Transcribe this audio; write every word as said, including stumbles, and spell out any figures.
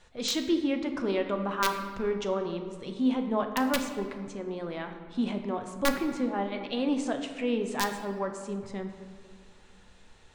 It should be here declared on behalf of poor John Ames that he had not ever spoken to Amelia. He had not spoken to her in any such phrase as her words seemed to